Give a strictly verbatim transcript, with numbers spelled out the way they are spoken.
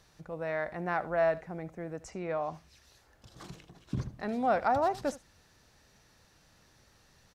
there, and that red coming through the teal. And look, I like this